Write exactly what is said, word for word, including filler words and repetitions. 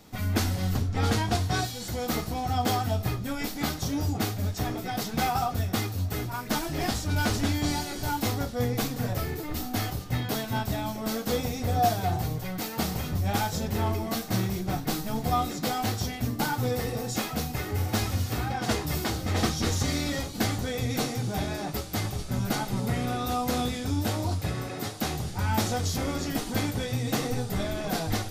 I choose you.